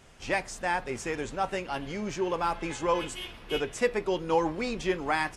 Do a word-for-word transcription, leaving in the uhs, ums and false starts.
Jexstat, they say there's nothing unusual about these rodents. They're the typical Norwegian rats.